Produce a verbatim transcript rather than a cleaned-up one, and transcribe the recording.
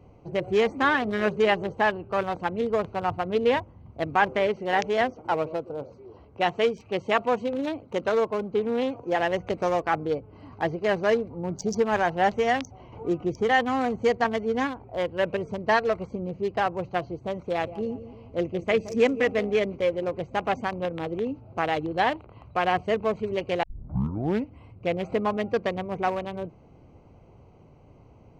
de fiesta, en unos días de estar con los amigos, con la familia, en parte es gracias a vosotros, que hacéis que sea posible, que todo continúe y a la vez que todo cambie. Así que os doy muchísimas las gracias y quisiera, ¿no?, en cierta medida, eh, representar lo que significa vuestra asistencia aquí, el que estáis siempre pendiente de lo que está pasando en Madrid para ayudar, para hacer posible que la... que en este momento tenemos la buena noticia